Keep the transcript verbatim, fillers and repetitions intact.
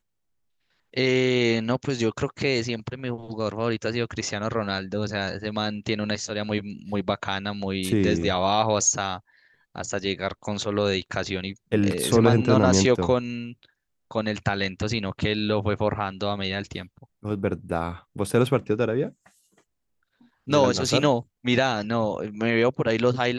Eh, no, pues yo creo que siempre mi jugador favorito ha sido Cristiano Ronaldo. O sea, ese man tiene una historia muy, muy bacana, muy desde Sí, abajo hasta, hasta llegar con solo dedicación. Y el eh, ese solo es man no nació entrenamiento. con, con el talento, sino que él lo fue forjando a medida del tiempo. No es verdad. ¿Vos te ves los partidos de Arabia? ¿Del No, eso sí Al-Nassr? no. Mira, no, me veo por ahí los highlights